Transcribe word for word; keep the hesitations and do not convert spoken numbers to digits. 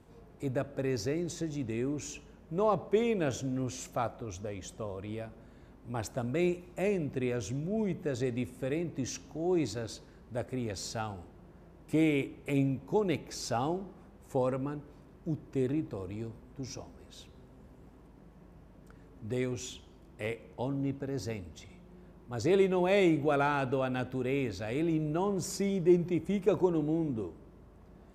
e da presença de Deus, não apenas nos fatos da história, mas também entre as muitas e diferentes coisas da criação, que em conexão formam o território dos homens. Deus é onipresente, mas Ele não é igualado à natureza, Ele não se identifica com o mundo.